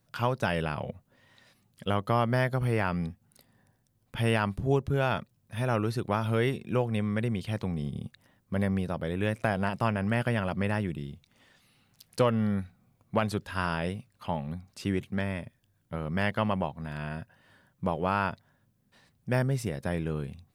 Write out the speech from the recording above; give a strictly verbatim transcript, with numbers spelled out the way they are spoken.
เข้าใจเราแล้วก็แม่ก็พยายามพยายามพูดเพื่อให้เรารู้สึกว่าเฮ้ยโลกนี้มันไม่ได้มีแค่ตรงนี้มันยังมีต่อไปเรื่อยๆแต่ณตอนนั้นแม่ก็ยังรับไม่ได้อยู่ดีจนวันสุดท้ายของชีวิตแม่เออแม่ก็มาบอกนะบอกว่าแม่ไม่เสียใจเลย